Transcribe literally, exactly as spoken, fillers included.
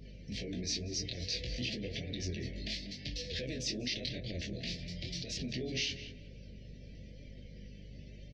Die Folgemissionen sind halt nicht nur Paradies.de. Prävention statt Reparatur. Das klingt logisch.